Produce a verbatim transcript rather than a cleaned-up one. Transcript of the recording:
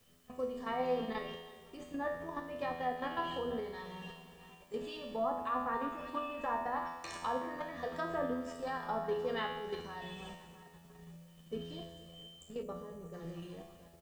आपको दिखाया है नट, इस नट को हमें क्या करना है ना, खोल लेना है। देखिए बहुत आसानी से खुल भी जाता है। और फिर मैंने हल्का सा लूज किया और देखिए मैं आपको दिखा रही हूँ, देखिए ये बाहर निकल रही है।